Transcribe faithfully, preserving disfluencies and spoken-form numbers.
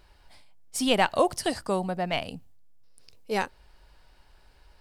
Zie je dat ook terugkomen bij mij? Ja.